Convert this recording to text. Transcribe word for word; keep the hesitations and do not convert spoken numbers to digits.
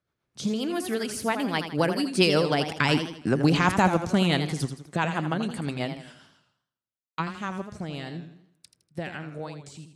Janine was really sweating, like, what do we do? Like, I, we have to have a plan because we've got to have money coming in. I have a plan that I'm going to